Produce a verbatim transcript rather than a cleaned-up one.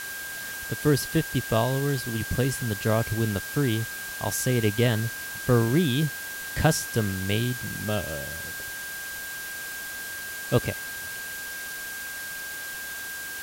The first fifty followers will be placed in the draw to win the free, I'll say it again, free custom-made mug. Okay.